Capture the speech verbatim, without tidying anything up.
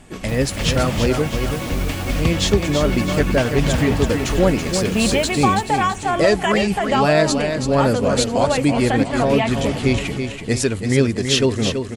And as for child labor, and children ought to be kept out of industry until they're twenty instead of sixteen. Every last one of us ought to be given a college education instead of merely the children of